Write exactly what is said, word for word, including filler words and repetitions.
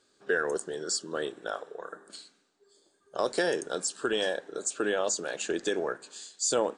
bear with me, this might not work. Okay, that's pretty that's pretty awesome actually. It did work. So